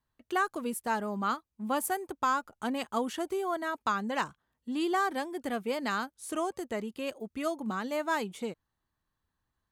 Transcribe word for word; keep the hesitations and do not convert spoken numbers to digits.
કેટલાક વિસ્તારોમાં, વસંત પાક અને ઔષધિઓના પાંદડા લીલા રંગદ્રવ્યના સ્રોત તરીકે ઉપયોગમાં લેવાય છે.